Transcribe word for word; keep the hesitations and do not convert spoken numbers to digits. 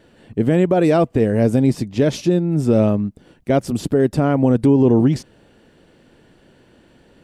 If anybody out there has any suggestions, um, got some spare time, want to do a little research,